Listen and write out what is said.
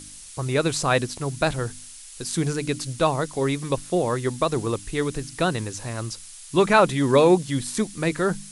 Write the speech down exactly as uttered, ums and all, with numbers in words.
On the other side, it's no better. As soon as it gets dark, or even before, your brother will appear with his gun in his hands. Look out, you rogue, you soup maker!